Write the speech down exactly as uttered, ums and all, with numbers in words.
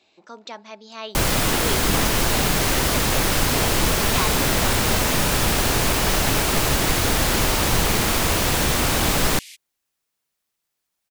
không trăm hai mươi hai.